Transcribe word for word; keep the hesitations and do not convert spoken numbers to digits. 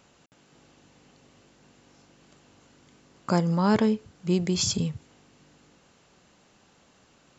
кальмары би би си